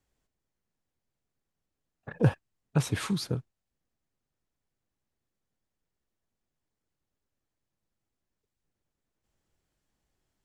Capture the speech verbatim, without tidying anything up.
Ah, c'est fou ça.